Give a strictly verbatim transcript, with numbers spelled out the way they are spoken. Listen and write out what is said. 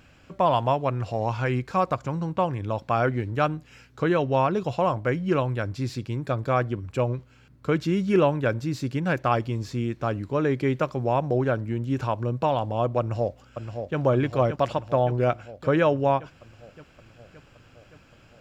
巴拿馬運河係卡特總統當年落敗嘅原因。佢又話呢個可能比伊朗人質事件更加嚴重。佢指伊朗人質事件係大件事，但如果你記得嘅話，冇人願意談論巴拿馬運河，因為呢個係不恰當嘅。佢又話